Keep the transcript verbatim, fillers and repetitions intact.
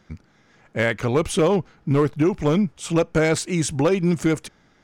At Calypso, North Duplin slipped past East Bladen fifteen.